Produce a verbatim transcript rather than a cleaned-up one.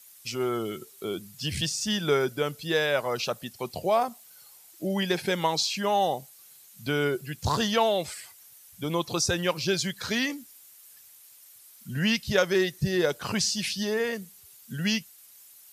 Je, euh, difficile d'un Pierre chapitre trois, où il est fait mention de, du triomphe de notre Seigneur Jésus-Christ, lui qui avait été crucifié, lui